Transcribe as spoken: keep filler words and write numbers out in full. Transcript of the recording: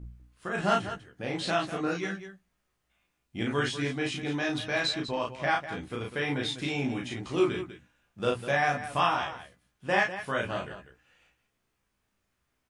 Fred Hunter, name sound familiar? University of Michigan men's basketball captain for the famous team which included the Fab Five. That Fred Hunter.